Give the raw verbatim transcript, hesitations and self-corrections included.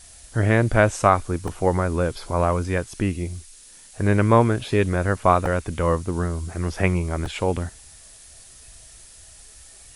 Her hand passed softly before my lips while I was yet speaking, and in a moment she had met her father at the door of the room and was hanging on his shoulder.